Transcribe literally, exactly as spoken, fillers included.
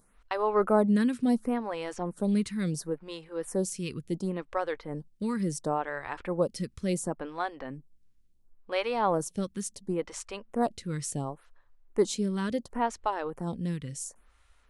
I will regard none of my family as on friendly terms with me who associate with the Dean of Brotherton or his daughter after what took place up in London." Lady Alice felt this to be a distinct threat to herself, but she allowed it to pass by without notice.